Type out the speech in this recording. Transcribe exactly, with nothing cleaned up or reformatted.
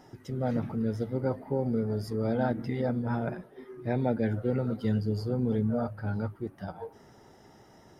Hitimana akomeza avuga ko umuyobozi wa radiyo yahamagajwe n'umugenzuzi w'umurimo akanga kwitaba.